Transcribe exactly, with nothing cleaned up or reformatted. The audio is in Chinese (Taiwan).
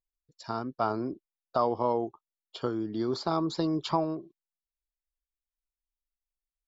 產品逗號除了三星蔥